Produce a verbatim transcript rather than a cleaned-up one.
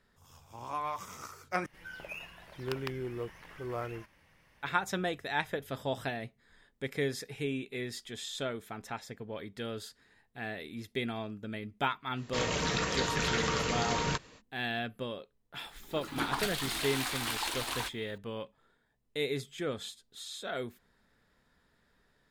I had to make the effort for Jorge because he is just so fantastic at what he does. Uh, he's been on the main Batman book, Justice League as well. Uh, but oh, fuck, man, I don't know if you've seen some of the stuff this year, but it is just so.